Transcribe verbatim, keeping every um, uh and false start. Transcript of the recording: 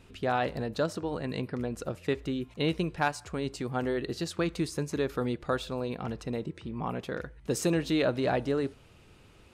P I and adjustable in increments of fifty. Anything past twenty-two hundred is just way too sensitive for me personally on a ten eighty p monitor. The synergy of the ideally